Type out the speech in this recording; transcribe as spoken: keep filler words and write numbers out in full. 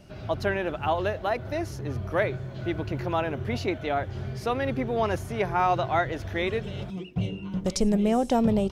Alternative outlet like this is great. People can come out and appreciate the art. So many people want to see how the art is created. But in the male-dominated